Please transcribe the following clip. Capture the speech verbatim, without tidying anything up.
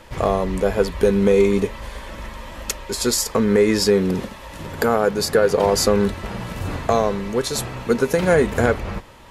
um, that has been made. It's just amazing. God, this guy's awesome. Um, which is, but the thing I have